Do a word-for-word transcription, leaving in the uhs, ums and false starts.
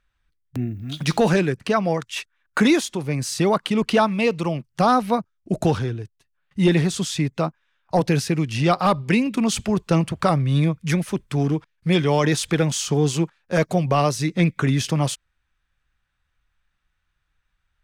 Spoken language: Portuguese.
uhum. de Kohelet, que é a morte. Cristo venceu aquilo que amedrontava o Kohelet. E ele ressuscita ao terceiro dia, abrindo-nos, portanto, o caminho de um futuro melhor e esperançoso é, com base em Cristo, na